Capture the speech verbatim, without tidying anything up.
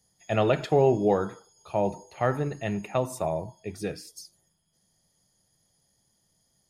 An electoral ward called Tarvan and Kelsall exists.